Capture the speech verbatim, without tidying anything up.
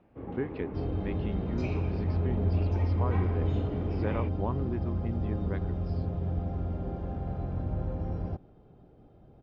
Birkett, making use of his experiences with Spider-Day, set up One Little Indian Records.